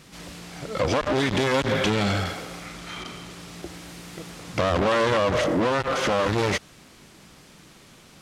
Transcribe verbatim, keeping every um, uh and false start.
What we did uh, by way of work for his